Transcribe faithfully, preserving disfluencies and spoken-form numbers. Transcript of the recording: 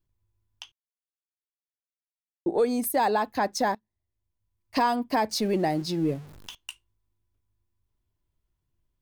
Onyeisiala kacha ka nka chịrị Naịjirịa.